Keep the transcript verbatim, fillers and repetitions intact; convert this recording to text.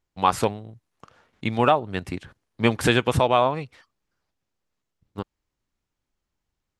Uma ação imoral, mentir. Mesmo que seja para salvar alguém. Não-